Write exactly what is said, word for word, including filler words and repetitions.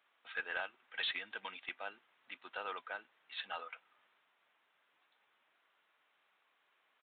federal, presidente municipal, diputado local y senador.